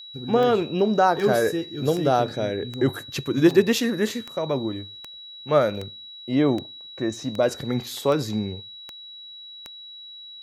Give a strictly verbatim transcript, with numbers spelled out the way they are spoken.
Mano, não dá, cara. Eu sei, eu não sei dá, cara. Eu, tipo, deixa, deixa, deixa eu explicar o bagulho. Mano, eu cresci basicamente sozinho.